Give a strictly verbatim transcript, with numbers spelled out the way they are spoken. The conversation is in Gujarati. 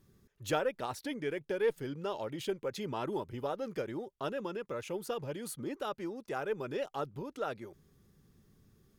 જ્યારે કાસ્ટિંગ ડિરેક્ટરે ફિલ્મના ઓડિશન પછી મારું અભિવાદન કર્યું અને મને પ્રશંસાભર્યું સ્મિત આપ્યું ત્યારે મને અદ્ભુત લાગ્યું.